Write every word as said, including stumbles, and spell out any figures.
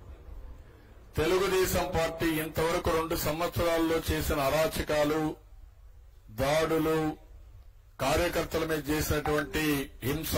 Telugu Desam party ఇంతవరకు రెండు సంవత్సరాల్లో చేసిన అరాచకాలు, దాడులు, కార్యకర్తల మీద చేసినటువంటి హింస